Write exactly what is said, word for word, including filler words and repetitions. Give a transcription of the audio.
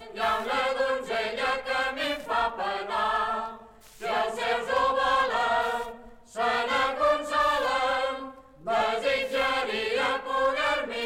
Iar le donzella que mi fa penar, si els seus ho volen, se n'aconsolen, desitjaria poder-m'hi